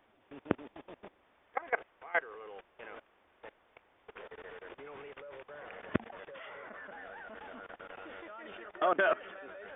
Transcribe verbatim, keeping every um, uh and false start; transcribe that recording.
Kind of got a spider a little, you know. You don't need level ground. Oh no.